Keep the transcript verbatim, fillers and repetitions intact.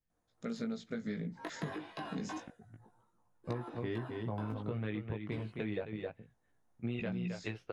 Personas prefieren. Listo. Ok, vámonos con Mary Poppins de viaje. Mira, Mira, esta